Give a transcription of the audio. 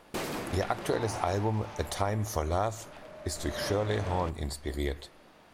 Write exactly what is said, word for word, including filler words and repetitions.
Ihr aktuelles Album "A Time for Love" ist durch Shirley Horn inspiriert.